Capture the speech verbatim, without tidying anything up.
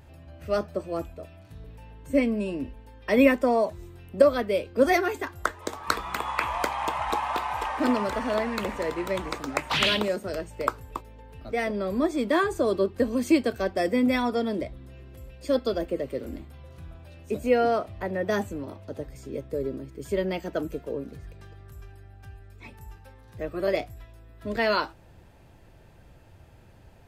ふわっとふわっと。せんにんありがとう動画でございました。今度またハラミ飯はリベンジします。ハラミを探して。で、あの、もしダンスを踊ってほしいとかあったら全然踊るんで。ショットだけだけどね。一応、あの、ダンスも私やっておりまして、知らない方も結構多いんですけど。はい。ということで、今回は、